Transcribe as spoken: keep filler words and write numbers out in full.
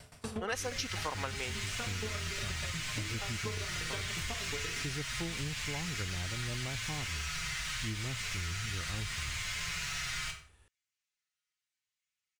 Non è sancito formalmente. She's a full inch longer, madam, than my father. You must be your uncle.